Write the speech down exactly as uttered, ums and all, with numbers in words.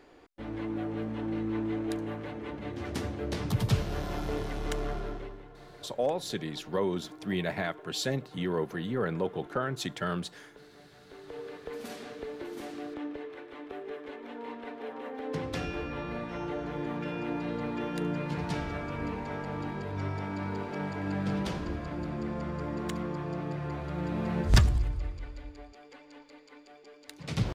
So all cities rose three point five percent year over year in local currency terms.